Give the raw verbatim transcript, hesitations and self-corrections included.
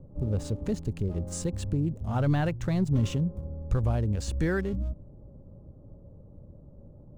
with a sophisticated six-speed automatic transmission, providing a spirited,